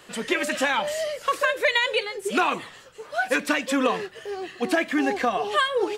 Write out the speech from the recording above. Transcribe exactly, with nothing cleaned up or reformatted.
So give us a towel. I'll phone for an ambulance. No! What? It'll take too long. We'll take her in the car. No!